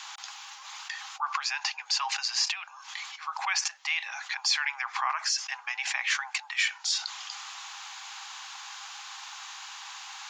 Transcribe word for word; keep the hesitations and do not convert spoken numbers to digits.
Representing himself as a student, he requested data concerning their products and manufacturing conditions.